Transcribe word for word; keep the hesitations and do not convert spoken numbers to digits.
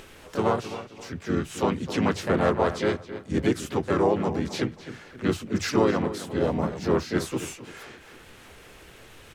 var. Çünkü son iki maçı Fenerbahçe yedek stoperi olmadığı için biliyorsun üçlü oynamak istiyor ama Jorge Jesus